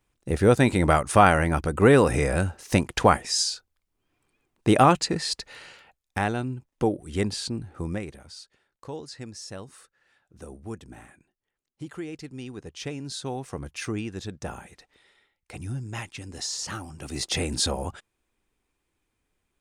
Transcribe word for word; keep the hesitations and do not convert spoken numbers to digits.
If you're thinking about firing up a grill here, think twice. The artist Allan Bo Jensen, who made us, calls himself the Woodman. He created me with a chainsaw from a tree that had died. Can you imagine the sound of his chainsaw?